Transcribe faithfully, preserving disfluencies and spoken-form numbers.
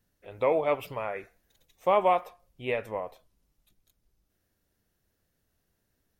En do helpest my: foar wat heart wat.